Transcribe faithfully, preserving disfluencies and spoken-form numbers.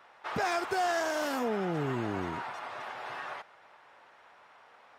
Perdeu!